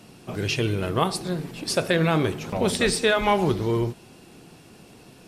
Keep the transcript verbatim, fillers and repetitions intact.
greșelile noastre și s-a terminat meciul. Posesie am avut,